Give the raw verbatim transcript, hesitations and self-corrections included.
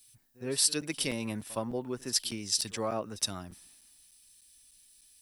There stood the king and fumbled with his keys to draw out the time.